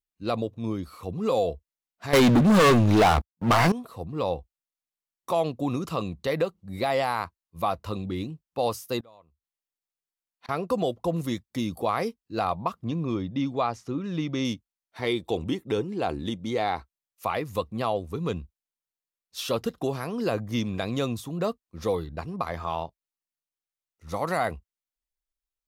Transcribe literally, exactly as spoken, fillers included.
là một người khổng lồ, hay đúng hơn là bán khổng lồ, con của nữ thần trái đất Gaia và thần biển Poseidon. Hắn có một công việc kỳ quái là bắt những người đi qua xứ Libya, hay còn biết đến là Libya, phải vật nhau với mình. Sở thích của hắn là ghìm nạn nhân xuống đất rồi đánh bại họ. Rõ ràng,